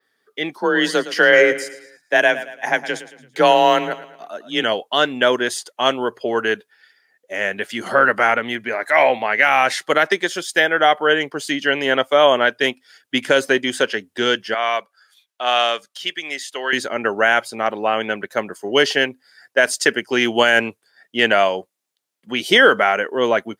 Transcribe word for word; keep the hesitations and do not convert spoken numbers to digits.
inquiries of trades that have, have just gone, uh, you know, unnoticed, unreported. And if you heard about them, you'd be like, oh, my gosh. But I think it's just standard operating procedure in the N F L. And I think because they do such a good job of keeping these stories under wraps and not allowing them to come to fruition, that's typically when, you know, we hear about it. We're like, we